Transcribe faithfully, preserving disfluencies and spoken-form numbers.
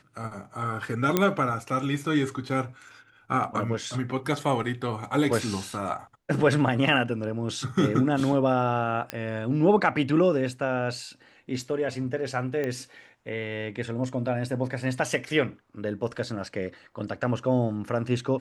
a, a agendarla para estar listo y escuchar a, a Bueno, mi a pues, mi podcast favorito, Alex pues, Lozada. pues mañana tendremos eh, una nueva, eh, un nuevo capítulo de estas historias interesantes eh, que solemos contar en este podcast, en esta sección del podcast en las que contactamos con Francisco